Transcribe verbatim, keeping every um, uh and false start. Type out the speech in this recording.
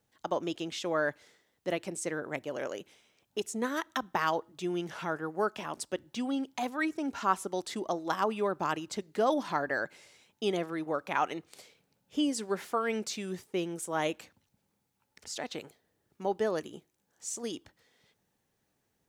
about making sure that I consider it regularly. It's not about doing harder workouts, but doing everything possible to allow your body to go harder in every workout. And he's referring to things like stretching, mobility, sleep,